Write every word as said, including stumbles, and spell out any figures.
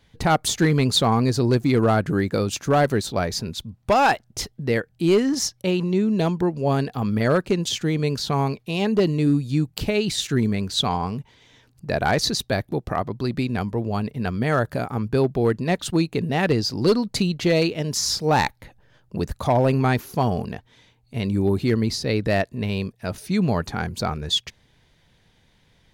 Top streaming song is Olivia Rodrigo's Driver's License, but there is a new number one American streaming song and a new U K streaming song that I suspect will probably be number one in America on Billboard next week, and that is Little T J and Slack with Calling My Phone. And you will hear me say that name a few more times on this